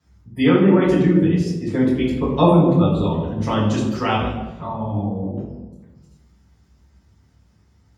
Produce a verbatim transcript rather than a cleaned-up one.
The only way to do this is going to be to put oven gloves on and try and just grab it. Oh.